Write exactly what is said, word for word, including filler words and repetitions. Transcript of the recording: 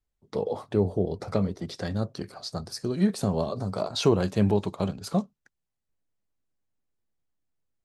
と両方を高めていきたいなっていう感じなんですけど、ゆうきさんはなんか将来展望とかあるんですか？